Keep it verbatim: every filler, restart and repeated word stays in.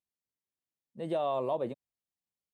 那叫老北京。